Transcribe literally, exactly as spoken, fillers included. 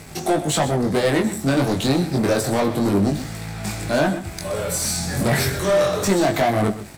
Κόκκους από πιπέρι, δεν έχω εκεί, δεν πειράζει, θα βάλω το μελί μου. Ε? Τι να κάνω ρε.